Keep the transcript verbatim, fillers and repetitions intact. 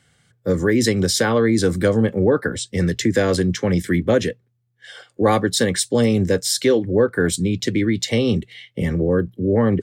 of raising the salaries of government workers in the two thousand twenty-three budget. Robertson explained that skilled workers need to be retained and warned